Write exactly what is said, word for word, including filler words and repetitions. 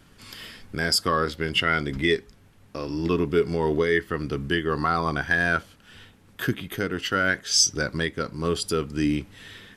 NASCAR has been trying to get a little bit more away from the bigger mile and a half cookie cutter tracks that make up most of the